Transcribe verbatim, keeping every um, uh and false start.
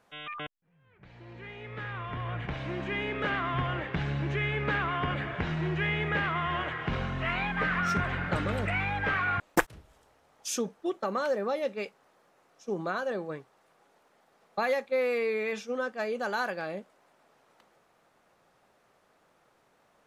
Su puta madre, vaya que... Su madre, güey. Vaya que es una caída larga, ¿eh?